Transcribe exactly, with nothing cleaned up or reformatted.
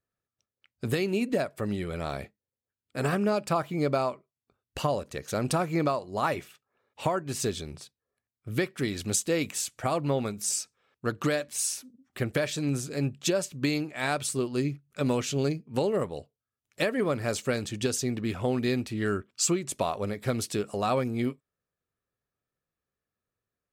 They need that from you and I. And I'm not talking about politics. I'm talking about life, hard decisions, victories, mistakes, proud moments, regrets, confessions, and just being absolutely emotionally vulnerable. Everyone has friends who just seem to be honed into your sweet spot when it comes to allowing you